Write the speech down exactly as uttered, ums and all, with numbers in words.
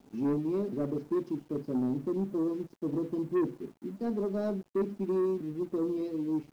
ziemię, zabezpieczyć to cementem i położyć z powrotem płyty. I ta droga w tej chwili zupełnie